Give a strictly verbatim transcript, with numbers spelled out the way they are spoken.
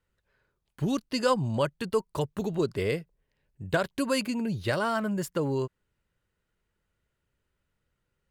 పూర్తిగా మట్టితో కప్పుకుపోతే డర్ట్ బైకింగ్ను ఎలా ఆనందిస్తావు?